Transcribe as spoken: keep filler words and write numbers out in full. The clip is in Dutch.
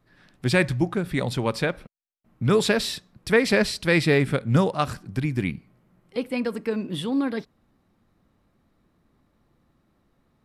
We zijn te boeken via onze WhatsApp nul zes twee zes twee zeven nul acht drie drie. Ik denk dat ik hem zonder dat